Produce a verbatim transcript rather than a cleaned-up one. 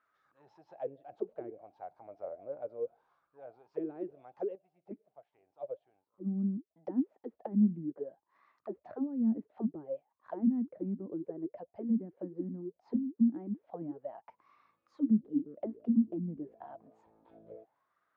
es ist ein, ein Zupfgeigenkonzert, kann man sagen. Ne? Also, also sehr leise, man kann endlich die Texte verstehen, ist auch was Schönes. Nun, das ist eine Lüge. Das Trauerjahr ist vorbei. Reinhard Grebe und seine Kapelle der Versöhnung zünden ein Feuerwerk. Zugegeben, erst gegen Ende des Abends.